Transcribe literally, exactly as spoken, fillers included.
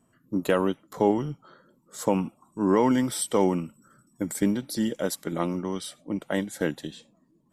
Garrett Pohl vom "Rolling Stone" empfindet sie als belanglos und einfältig.